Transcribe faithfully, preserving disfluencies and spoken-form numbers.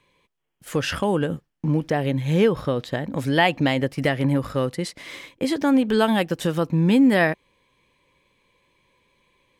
voor scholen moet daarin heel groot zijn, of lijkt mij dat die daarin heel groot is. Is het dan niet belangrijk dat we wat minder